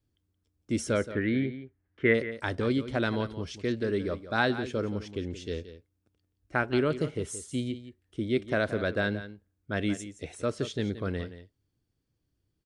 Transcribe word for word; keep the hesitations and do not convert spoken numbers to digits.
دیسارتری که ادای کلمات مشکل داره یا بل دچار مشکل میشه. تغییرات حسی که یک طرف بدن مریض احساسش نمیکنه.